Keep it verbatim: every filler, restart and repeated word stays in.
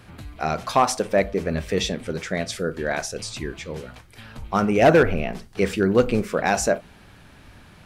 uh, cost-effective and efficient for the transfer of your assets to your children. On the other hand, if you're looking for asset